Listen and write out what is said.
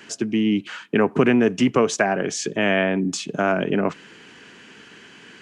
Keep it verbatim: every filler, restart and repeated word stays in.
to be, you know, put in the depot status and, uh, you know,